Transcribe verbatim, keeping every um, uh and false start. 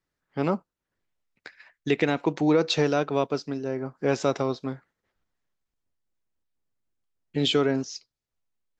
है ना। लेकिन आपको पूरा छह लाख वापस मिल जाएगा, ऐसा था उसमें इंश्योरेंस।